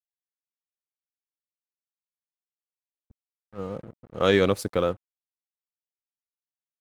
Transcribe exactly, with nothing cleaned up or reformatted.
آه، أيوه نفس الكلام.